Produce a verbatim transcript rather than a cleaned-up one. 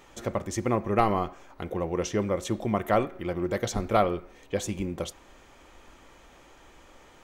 que participen al programa en col·laboració amb l'Arxiu Comarcal i la Biblioteca Central, ja siguin